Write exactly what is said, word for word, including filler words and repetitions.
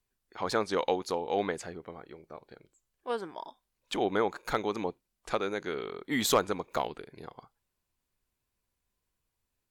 好像只有欧洲、欧美才有办法用到这样子。为什么？就我没有看过这么他的那个预算这么高的，你知道吗？